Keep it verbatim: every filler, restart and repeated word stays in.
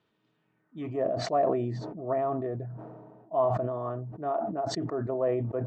you get a slightly rounded off and on, not, not super delayed, but